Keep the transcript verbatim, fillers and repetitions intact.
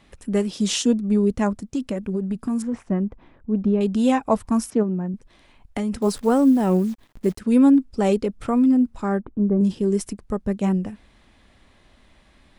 that he should be without a ticket would be consistent with the idea of concealment, and it was well known that women played a prominent part in the nihilistic propaganda.